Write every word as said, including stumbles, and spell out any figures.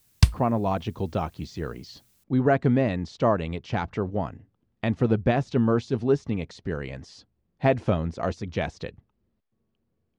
chronological docuseries. We recommend starting at Chapter one, and for the best immersive listening experience, headphones are suggested.